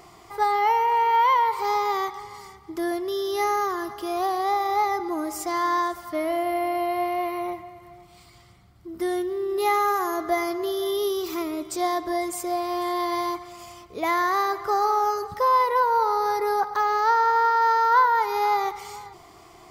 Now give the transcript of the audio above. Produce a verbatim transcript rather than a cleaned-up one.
दुनिया के मुसाफिर, दुनिया बनी है जब से लाखों